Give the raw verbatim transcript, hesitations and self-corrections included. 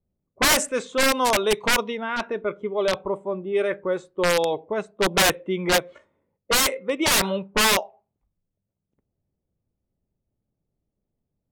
Queste sono le coordinate per chi vuole approfondire questo, questo betting e vediamo un po'